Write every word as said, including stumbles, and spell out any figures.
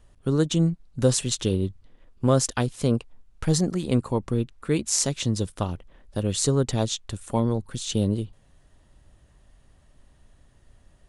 Religion, thus restated, must, I think, presently incorporate great sections of thought that are still attached to formal Christianity.